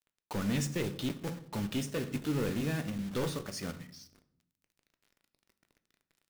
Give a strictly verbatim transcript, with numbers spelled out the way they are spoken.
Con este equipo conquista el título de Liga en dos ocasiones.